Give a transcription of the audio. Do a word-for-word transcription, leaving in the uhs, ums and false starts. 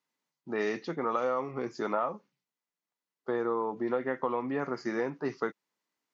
De hecho, que no la habíamos mencionado, pero vino aquí a Colombia residente y fue